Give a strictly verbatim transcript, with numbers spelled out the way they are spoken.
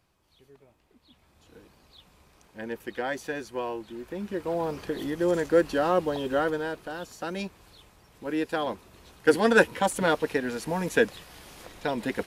And if the guy says, well, do you think you're going to, you're doing a good job when you're driving that fast, Sonny? What do you tell him? Because one of the custom applicators this morning said, tell him take a